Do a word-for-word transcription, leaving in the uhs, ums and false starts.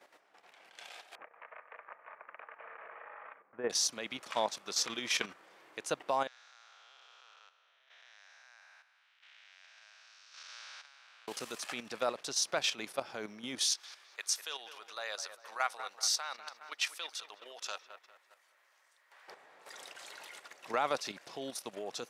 This may be part of the solution. It's a bio filter that's been developed especially for home use. It's filled with layers of gravel and sand which filter the water. Gravity pulls the water